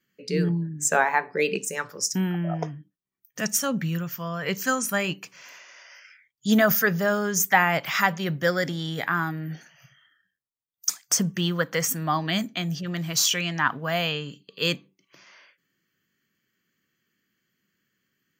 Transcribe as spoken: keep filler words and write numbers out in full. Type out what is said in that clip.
do. Mm. So I have great examples to follow. Mm. That's so beautiful. It feels like, you know, for those that had the ability um, to be with this moment in human history in that way, it